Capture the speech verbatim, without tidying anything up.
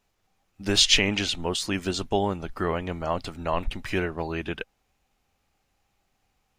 This change is mostly visible in the growing amount of non-computer related